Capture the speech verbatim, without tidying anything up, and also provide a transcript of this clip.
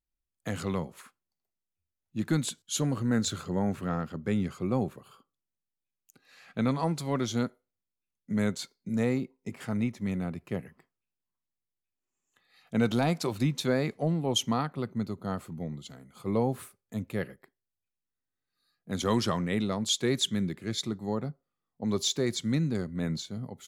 en geloof. Je kunt sommige mensen gewoon vragen, ben je gelovig? En dan antwoorden ze met, nee, ik ga niet meer naar de kerk. En het lijkt of die twee onlosmakelijk met elkaar verbonden zijn, geloof en kerk. En zo zou Nederland steeds minder christelijk worden, omdat steeds minder mensen op